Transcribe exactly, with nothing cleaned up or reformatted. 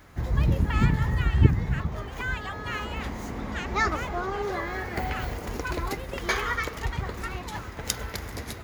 ไม่มีแฟนแล้วไงอ่ะหาผัวไม่ได้แล้วไงอ่ะหาผัวได้